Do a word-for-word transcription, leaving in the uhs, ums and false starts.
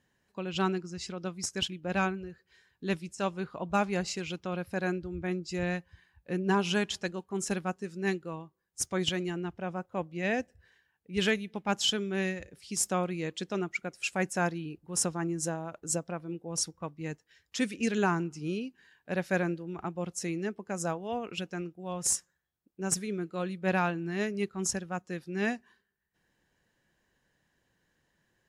koleżanek ze środowisk też liberalnych, lewicowych obawia się, że to referendum będzie na rzecz tego konserwatywnego spojrzenia na prawa kobiet. Jeżeli popatrzymy w historię, czy to na przykład w Szwajcarii głosowanie za, za prawem głosu kobiet, czy w Irlandii referendum aborcyjne pokazało, że ten głos, nazwijmy go liberalny, niekonserwatywny,